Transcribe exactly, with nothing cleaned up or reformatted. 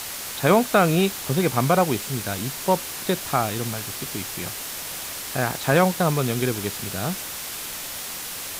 자유한국당이 거세게 반발하고 있습니다. 입법 쿠데타 이런 말도 쓰고 있고요. 자, 자유한국당 한번 연결해 보겠습니다.